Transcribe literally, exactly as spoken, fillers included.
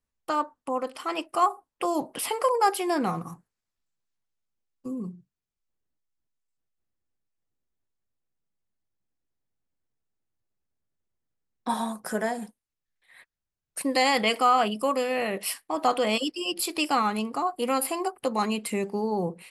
버릇하니까 또 생각나지는 않아. 음. 아, 그래. 근데 내가 이거를, 어, 나도 에이디에이치디가 아닌가? 이런 생각도 많이 들고,